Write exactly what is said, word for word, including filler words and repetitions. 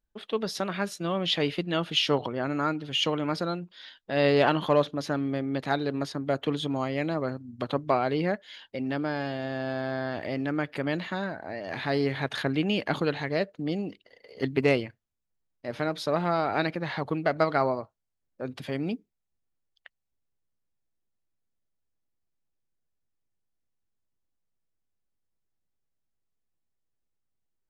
شُفته، بس أنا حاسس إن هو مش هيفيدني أوي في الشغل. يعني أنا عندي في الشغل مثلًا آآ أنا خلاص مثلًا م متعلّم مثلًا بقى tools معيّنة ب باطبّق عليها، إنّما إنّما كمنحة آآ هي هتخلّيني آخُد الحاجات من البداية. فأنا بصراحة أنا كده هاكون ب بارجع ورا. أنت فاهمني؟